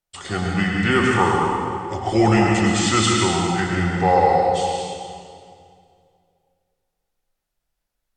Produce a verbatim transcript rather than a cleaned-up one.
can be different according to the system it involves.